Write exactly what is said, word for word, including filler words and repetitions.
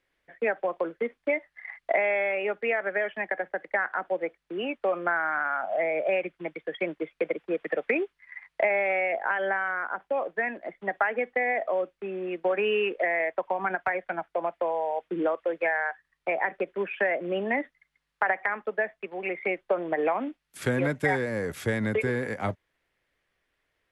που ακολουθήθηκε, η οποία βεβαίως είναι καταστατικά αποδεκτή το να έρει την εμπιστοσύνη της Κεντρική Επιτροπή. Ε, αλλά αυτό δεν συνεπάγεται ότι μπορεί ε, το κόμμα να πάει στον αυτόματο πιλότο για ε, αρκετούς ε, μήνες, παρακάμπτοντας τη βούληση των μελών. Φαίνεται, φαίνεται